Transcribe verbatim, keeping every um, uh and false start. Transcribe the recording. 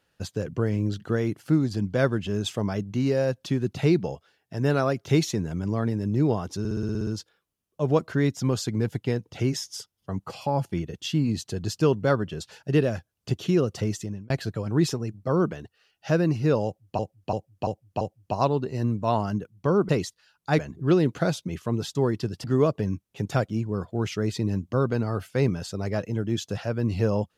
that brings great foods and beverages from idea to the table. And then I like tasting them and learning the nuances of what creates the most significant tastes, from coffee to cheese to distilled beverages. I did a tequila tasting in Mexico, and recently bourbon, Heaven Hill bo- bo- bo- bo- bottled in bond bourbon taste. I really impressed me from the story to the, t- grew up in Kentucky, where horse racing and bourbon are famous. And I got introduced to Heaven Hill